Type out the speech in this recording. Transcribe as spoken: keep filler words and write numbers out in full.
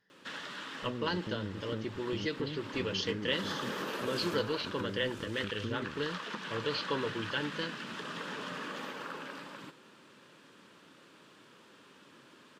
El plàncton de la tipologia constructiva C tres mesura dos coma trenta metres d'ample per dos coma vuitanta